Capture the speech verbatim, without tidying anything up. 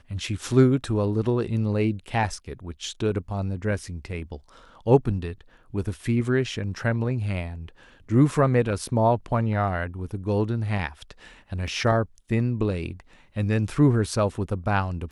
and she flew to a little inlaid casket which stood upon the dressing-table, opened it with a feverish and trembling hand, drew from it a small poignard with a golden haft and a sharp, thin blade, and then threw herself with a bound